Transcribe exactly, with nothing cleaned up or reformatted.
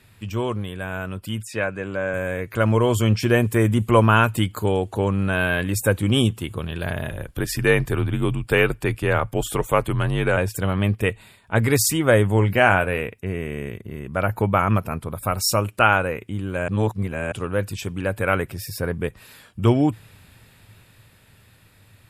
giorni la notizia del clamoroso incidente diplomatico con gli Stati Uniti, con il presidente Rodrigo Duterte che ha apostrofato in maniera estremamente aggressiva e volgare e, e Barack Obama, tanto da far saltare il, il, il vertice bilaterale che si sarebbe dovuto.